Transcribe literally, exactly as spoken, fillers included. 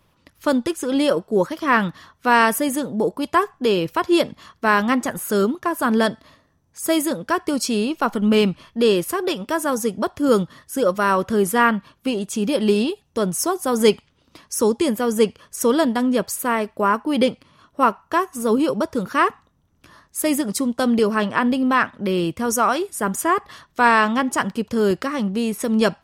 phân tích dữ liệu của khách hàng và xây dựng bộ quy tắc để phát hiện và ngăn chặn sớm các gian lận, xây dựng các tiêu chí và phần mềm để xác định các giao dịch bất thường dựa vào thời gian, vị trí địa lý, tần suất giao dịch, số tiền giao dịch, số lần đăng nhập sai quá quy định hoặc các dấu hiệu bất thường khác. Xây dựng trung tâm điều hành an ninh mạng để theo dõi, giám sát và ngăn chặn kịp thời các hành vi xâm nhập,